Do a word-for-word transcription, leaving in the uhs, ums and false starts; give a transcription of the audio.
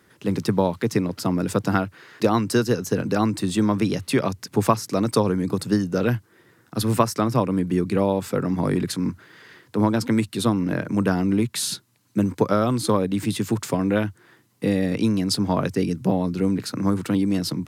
längtar tillbaka till något samhälle. För att det här, det antyds hela tiden, det antyds ju, man vet ju att på fastlandet så har de ju gått vidare. Alltså på fastlandet har de ju biografer, de har ju liksom, de har ganska mycket sån eh, modern lyx. Men på ön så det finns ju fortfarande eh, ingen som har ett eget badrum liksom. De har ju fortfarande gemensam